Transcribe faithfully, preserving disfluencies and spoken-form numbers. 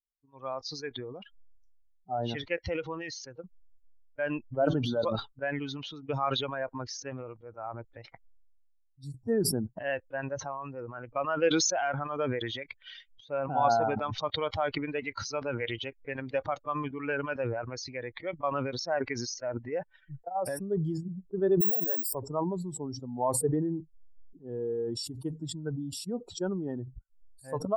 Bunu rahatsız ediyorlar. Aynen. Şirket telefonu istedim. Ben vermediler mi? Ben lüzumsuz bir harcama yapmak istemiyorum dedi Ahmet Bey. Ciddi misin? Evet, ben de tamam dedim. Hani bana verirse Erhan'a da verecek. Bu sefer ha. muhasebeden fatura takibindeki kıza da verecek. Benim departman müdürlerime de vermesi gerekiyor. Bana verirse herkes ister diye. Ya aslında ben... gizli gizli verebilir de yani satın almasın sonuçta. Muhasebenin e, şirket dışında bir işi yok ki canım yani. Evet. Satın